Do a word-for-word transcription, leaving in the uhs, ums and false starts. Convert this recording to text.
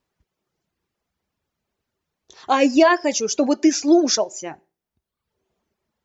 А я хочу, чтобы ты слушался.